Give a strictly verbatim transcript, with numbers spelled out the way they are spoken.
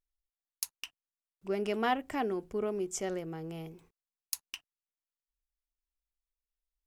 Gwenge mar Kano puro michele mang'eny